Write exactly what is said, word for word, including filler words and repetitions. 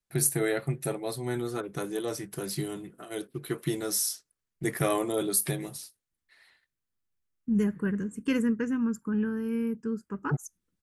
Pues te voy a contar más o menos a detalle la situación, a ver tú qué opinas de cada uno de los temas. De acuerdo. Si quieres, empecemos con lo de tus papás.